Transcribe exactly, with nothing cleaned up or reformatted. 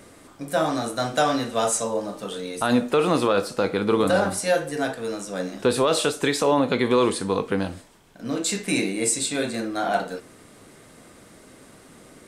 Да, у нас в Даунтауне два салона тоже есть. Они тоже называются так или другое? Да, наверное? Все одинаковые названия. То есть у вас сейчас три салона, как и в Беларуси было примерно? Ну, четыре. Есть еще один на Арден.